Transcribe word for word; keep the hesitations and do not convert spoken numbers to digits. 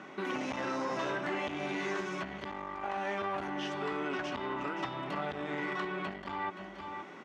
I watch the children play.